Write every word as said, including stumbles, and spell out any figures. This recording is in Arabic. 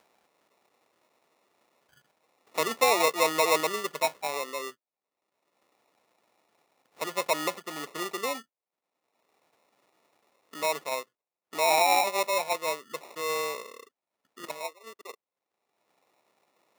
خليفة ولا ولا مين اللي فتحها ولا ايه؟ خليفة طلقت المسلمين كلهم؟ لا مش عارف، لا هاخد اي حاجة بس